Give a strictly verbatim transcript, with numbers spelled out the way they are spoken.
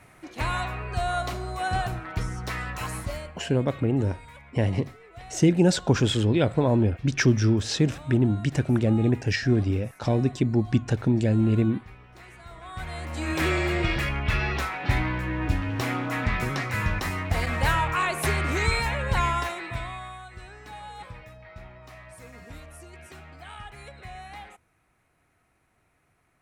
Kusura bakmayın da yani sevgi nasıl koşulsuz oluyor aklım almıyor. Bir çocuğu sırf benim bir takım genlerimi taşıyor diye, kaldı ki bu bir takım genlerim